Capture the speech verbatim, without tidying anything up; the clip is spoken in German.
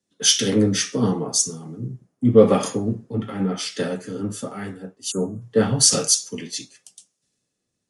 strengen Sparmaßnahmen, Überwachung und einer stärkeren Vereinheitlichung der Haushaltspolitik.